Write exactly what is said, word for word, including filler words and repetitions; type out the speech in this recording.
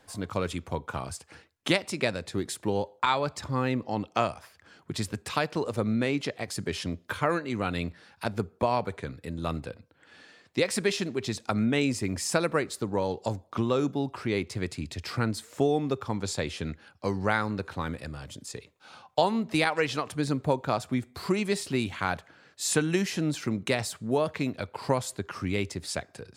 It's an ecology podcast, get together to explore Our Time on Earth, which is the title of a major exhibition currently running at the Barbican in London. The exhibition, which is amazing, celebrates the role of global creativity to transform the conversation around the climate emergency. On the Outrage and Optimism podcast, we've previously had solutions from guests working across the creative sectors.